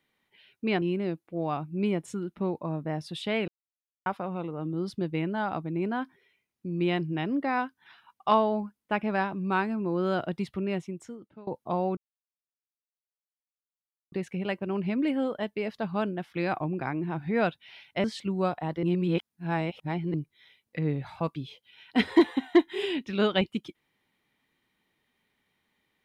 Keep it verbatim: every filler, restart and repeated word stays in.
mere ene, bruger mere tid på at være social i parforholdet og mødes med venner og veninder, mere end den anden gør. Og der kan være mange måder at disponere sin tid på, og det skal heller ikke være nogen hemmelighed, at vi efterhånden af flere omgange har hørt, at sluger er det hjemme en øh, hobby. Det lød rigtig